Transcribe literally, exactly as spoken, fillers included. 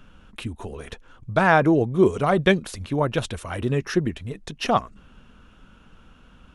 you call it. Bad or good, I don't think you are justified in attributing it to chance.